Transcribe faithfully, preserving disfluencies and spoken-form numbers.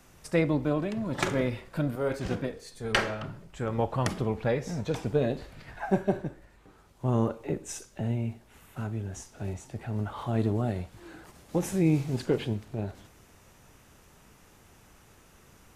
Stable building, which we converted a bit to, uh, to a more comfortable place. Yeah, just a bit. Well, it's a fabulous place to come and hide away. What's the inscription there?